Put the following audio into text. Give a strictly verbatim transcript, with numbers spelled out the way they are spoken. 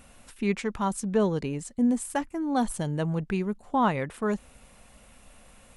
future possibilities in the second lesson than would be required for a